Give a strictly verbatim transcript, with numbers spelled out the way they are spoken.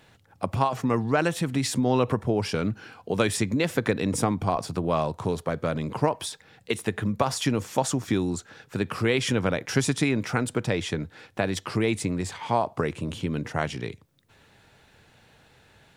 Apart from a relatively smaller proportion, although significant in some parts of the world caused by burning crops, it's the combustion of fossil fuels for the creation of electricity and transportation that is creating this heartbreaking human tragedy.